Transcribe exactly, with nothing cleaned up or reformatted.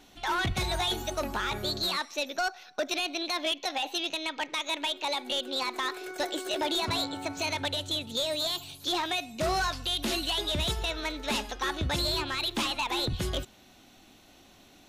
और कर लो गाइस। देखो बात ही की आप सभी को उतने दिन का वेट तो वैसे भी करना पड़ता अगर भाई कल अपडेट नहीं आता। तो इससे बढ़िया भाई सबसे ज्यादा बढ़िया चीज ये हुई है कि हमें दो अपडेट मिल जाएंगे भाई सेवन मंथ में, तो काफी बढ़िया हमारी फायदा है भाई।